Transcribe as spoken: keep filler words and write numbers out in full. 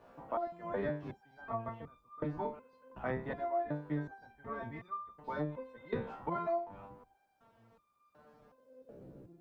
para que vayan y sigan la página de su Facebook. Ahí tiene varias piezas en fibra de vidrio que pueden conseguir. Bueno,